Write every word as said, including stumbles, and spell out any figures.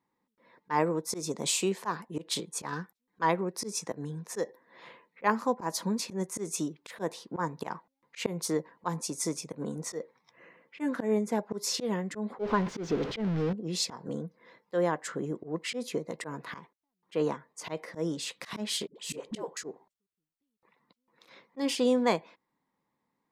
埋入自己的须发与指甲，埋入自己的名字，然后把从前的自己彻底忘掉，甚至忘记自己的名字。任何人在不期然中呼唤自己的正名与小名，都要处于无知觉的状态，这样才可以开始学咒术。那是因为